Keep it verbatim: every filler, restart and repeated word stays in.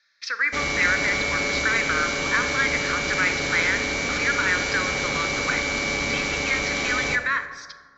Cerebral therapist or prescriber will outline a customized plan, clear milestones along the way, so you can get to feeling your best.